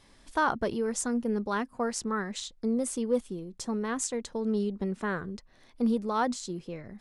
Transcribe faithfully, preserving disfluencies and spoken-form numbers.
Thought but you were sunk in the Black Horse Marsh, and Missy with you, till master told me you'd been found, and he'd lodged you here.